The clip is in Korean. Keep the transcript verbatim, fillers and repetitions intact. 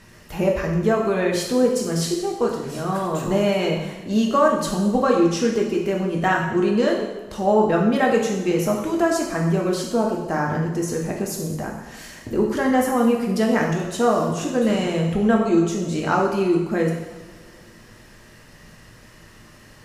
대반격을 시도했지만 실패했거든요. 그렇죠. 네, 이건 정보가 유출됐기 때문이다. 우리는 더 면밀하게 준비해서 또다시 반격을 시도하겠다라는 뜻을 밝혔습니다. 네, 우크라이나 상황이 굉장히 안 좋죠. 최근에 동남부 요충지 아우디우카에